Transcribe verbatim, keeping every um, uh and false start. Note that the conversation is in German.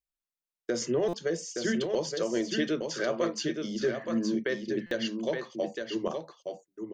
Das Nordwest-Südost orientierte Trapezoide Hühnbett mit der Sprockhoff-Nummer